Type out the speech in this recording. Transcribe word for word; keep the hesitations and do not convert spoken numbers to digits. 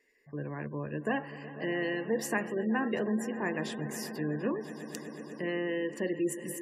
var bu arada. Ee, web sayfalarından bir alıntıyı paylaşmak istiyorum. Ee, Taraby's